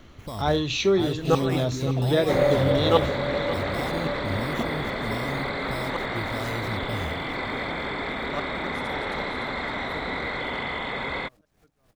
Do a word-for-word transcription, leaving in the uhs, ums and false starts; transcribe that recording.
А еще есть у меня сын Ярик Корнеев.